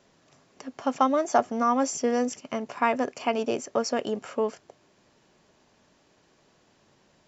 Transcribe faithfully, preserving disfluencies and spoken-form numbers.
the performance of normal students and private candidates also improved